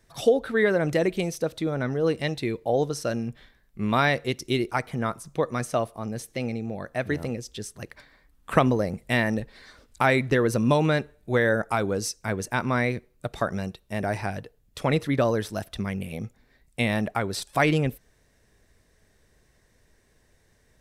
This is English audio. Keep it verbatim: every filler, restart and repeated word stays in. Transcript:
whole career that I'm dedicating stuff to and I'm really into, all of a sudden, my it, it I cannot support myself on this thing anymore. Everything yeah. is just like crumbling. And I there was a moment where I was I was at my apartment and I had twenty-three dollars left to my name, and I was fighting and